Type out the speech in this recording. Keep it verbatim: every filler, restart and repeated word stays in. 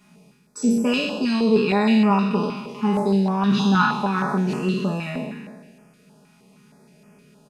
To say so, the Ariane rocket has been launched not far from the equator.